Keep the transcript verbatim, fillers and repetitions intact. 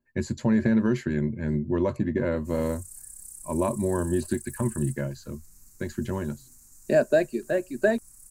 it's the twentieth anniversary, and, and we're lucky to have uh, a lot more music to come from you guys. So thanks for joining us. Yeah, thank you. Thank you. Thank you.